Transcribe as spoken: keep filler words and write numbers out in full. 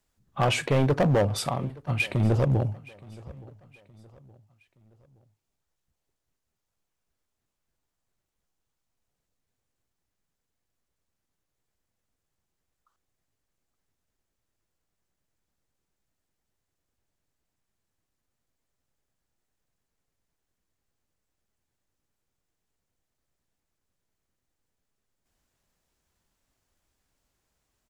Acho que ainda tá bom, sabe? Acho que ainda tá bom.